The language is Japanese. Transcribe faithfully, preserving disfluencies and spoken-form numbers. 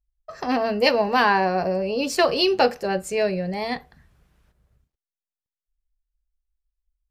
うん、でもまあ、印象、インパクトは強いよね。